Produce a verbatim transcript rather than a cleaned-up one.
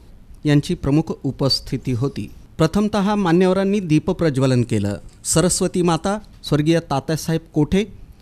यांची प्रमुख उपस्थिती होती. प्रथमतः मान्यवरांनी दीपप्रज्वलन केलं. सरस्वती माता, स्वर्गीय तात्यासाहेब कोठे